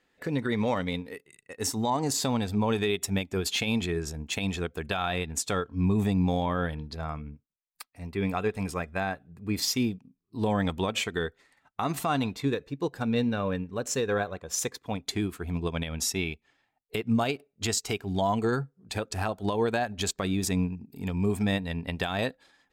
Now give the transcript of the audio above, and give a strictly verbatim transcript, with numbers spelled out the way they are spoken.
Couldn't agree more. I mean, as long as someone is motivated to make those changes and change their, their diet and start moving more and um, and doing other things like that, we see lowering of blood sugar. I'm finding too that people come in though, and let's say they're at like a six point two for hemoglobin A one C. It might just take longer to, to help lower that just by using, you know, movement and, and diet.